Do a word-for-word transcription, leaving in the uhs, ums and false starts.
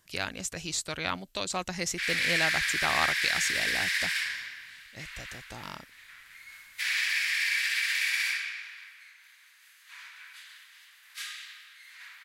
ja sitä historiaa, mutta toisaalta he sitten elävät sitä arkea siellä, että, että tota,